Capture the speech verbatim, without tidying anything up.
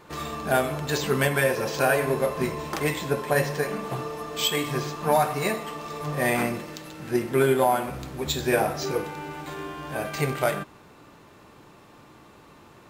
Um, just remember, as I say, we've got the edge of the plastic sheet is right here, and the blue line, which is our sort of uh, template.